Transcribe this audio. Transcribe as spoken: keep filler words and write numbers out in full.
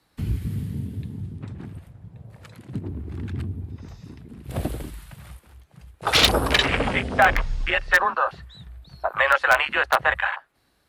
Tic-tac, diez segundos. Al menos el anillo está cerca.